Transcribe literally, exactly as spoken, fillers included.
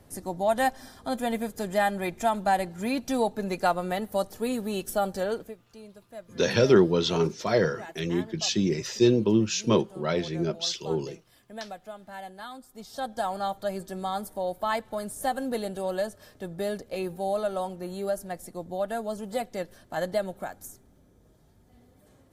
Mexico border. On the twenty-fifth of January, Trump had agreed to open the government for three weeks until fifteenth of February. The heather was on fire, and you could see a thin blue smoke rising up slowly. Remember, Trump had announced the shutdown after his demands for five point seven billion dollars to build a wall along the U S Mexico border was rejected by the Democrats.